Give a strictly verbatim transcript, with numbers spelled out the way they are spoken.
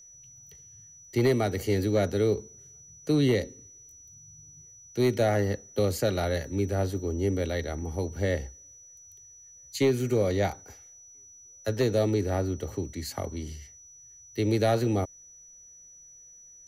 Tine Madakin Zugadro, two yet. Tuita do salare, Midazugo, Nimbelida, Mahope hair. Chezudo, ya. A day, thou Midazu to hoot this hobby. The Midazuma